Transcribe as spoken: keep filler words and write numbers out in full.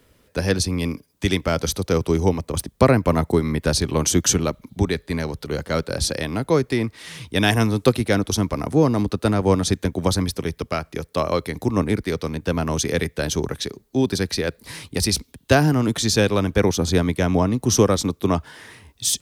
että Helsingin tilinpäätös toteutui huomattavasti parempana kuin mitä silloin syksyllä budjettineuvotteluja käytäessä ennakoitiin. Ja näinhän on toki käynyt useampana vuonna, mutta tänä vuonna sitten kun Vasemmistoliitto päätti ottaa oikein kunnon irtioton, niin tämä nousi erittäin suureksi uutiseksi. Ja, ja siis tämähän on yksi sellainen perusasia, mikä mua niin kuin suoraan sanottuna